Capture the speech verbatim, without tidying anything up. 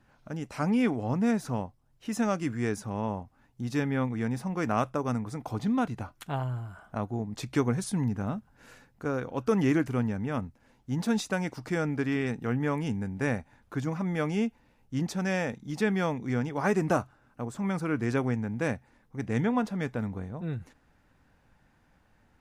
아니 당이 원해서 희생하기 위해서 이재명 의원이 선거에 나왔다고 하는 것은 거짓말이다 아. 라고 직격을 했습니다. 그러니까 어떤 예를 들었냐면 인천시당의 국회의원들이 열 명이 있는데 그중 한 명이 인천에 이재명 의원이 와야 된다라고 성명서를 내자고 했는데 거기에 네 명만 참여했다는 거예요. 음.